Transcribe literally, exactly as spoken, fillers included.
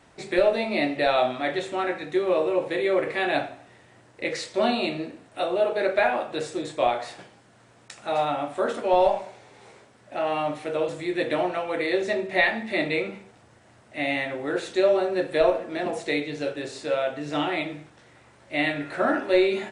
building, and um, I just wanted to do a little video to kind of explain a little bit about the sluice box. Uh, first of all, uh, for those of you that don't know, it is in patent pending, and we're still in the developmental stages of this uh, design. And currently